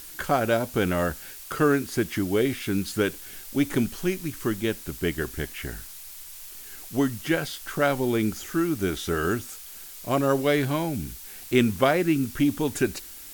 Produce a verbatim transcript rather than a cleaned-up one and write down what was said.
caught up in our current situations that we completely forget the bigger picture. We're just traveling through this earth on our way home, inviting people to t-